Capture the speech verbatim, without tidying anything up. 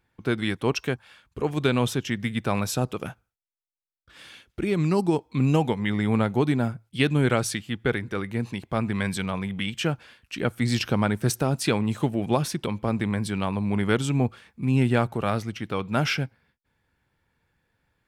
U te dvije točke provode noseći digitalne satove. Prije mnogo, mnogo milijuna godina jednoj rasi hiperinteligentnih pandimenzionalnih bića, čija fizička manifestacija u njihovu vlastitom pandimenzionalnom univerzumu nije jako različita od naše,